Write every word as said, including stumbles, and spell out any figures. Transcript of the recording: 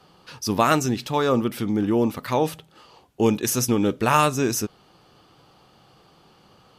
so wahnsinnig teuer und wird für Millionen verkauft. Und ist das nur eine Blase? Ist das